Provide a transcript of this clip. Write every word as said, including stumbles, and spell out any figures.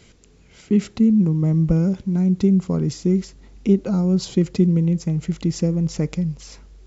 fifteen November nineteen forty six, eight hours fifteen minutes and fifty seven Seconds.